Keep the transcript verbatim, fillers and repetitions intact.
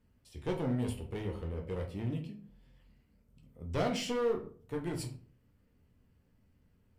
К этому месту приехали оперативники. Дальше, как говорится,